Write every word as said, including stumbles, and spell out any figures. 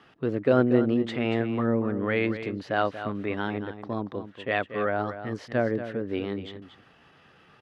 With a gun in each hand, Merwin raised himself from behind a clump of chaparral and started for the engine.